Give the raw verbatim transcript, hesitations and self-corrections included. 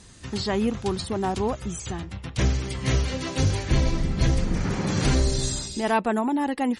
Jair Bolsonaro izany. Miarabanao manaraka ny